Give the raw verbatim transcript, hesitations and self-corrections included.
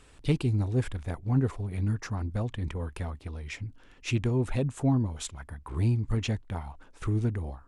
Taking the lift of that wonderful inertron belt into her calculation, she dove head foremost like a green projectile through the door.